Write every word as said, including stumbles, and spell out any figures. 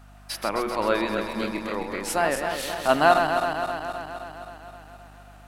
второй половины книги пророка Исаии, она